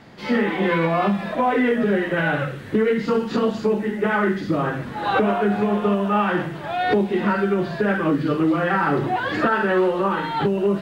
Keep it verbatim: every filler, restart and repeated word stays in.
You are. What are you doing there? You're in some tough fucking garage band. Got the front all night. Fucking handing us demos on the way out. Stand there all night. Call us